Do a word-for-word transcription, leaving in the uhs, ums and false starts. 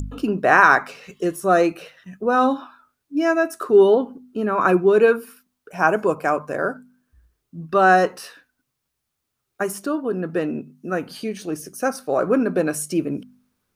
looking back, it's like, well, yeah, that's cool. You know, I would have had a book out there, but I still wouldn't have been, like, hugely successful. I wouldn't have been a Stephen